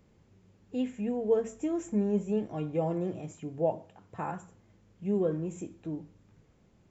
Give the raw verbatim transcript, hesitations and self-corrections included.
if you were still sneezing or yawning as you walked past you will miss it too